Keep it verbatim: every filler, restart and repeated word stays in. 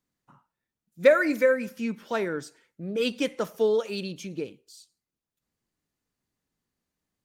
Very, very few players make it the full eighty-two games.